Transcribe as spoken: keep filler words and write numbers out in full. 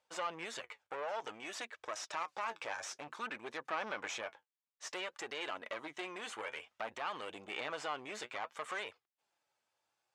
Amazon Music, or all the music plus top podcasts included with your Prime membership. Stay up to date on everything newsworthy by downloading the Amazon Music app for free.